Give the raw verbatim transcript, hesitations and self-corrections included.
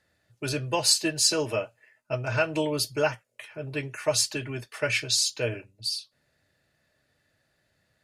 was embossed in silver, and the handle was black and encrusted with precious stones.